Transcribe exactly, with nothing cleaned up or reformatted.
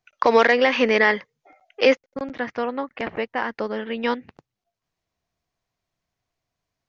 Como regla general, este es un trastorno que afecta a todo el riñón.